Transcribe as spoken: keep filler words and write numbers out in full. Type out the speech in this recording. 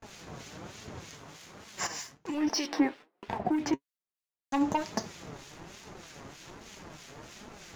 Мультики Кукутики Компот.